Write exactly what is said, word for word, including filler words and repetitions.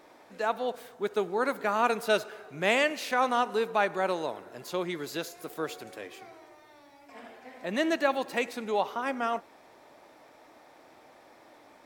The devil with the word of God and says, man shall not live by bread alone. And so he resists the first temptation. And then the devil takes him to a high mountain